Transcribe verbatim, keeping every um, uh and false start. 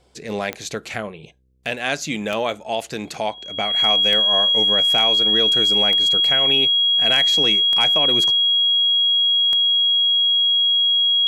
in Lancaster County. And as you know, I've often talked about how there are over a thousand realtors in Lancaster County, and actually, I thought it was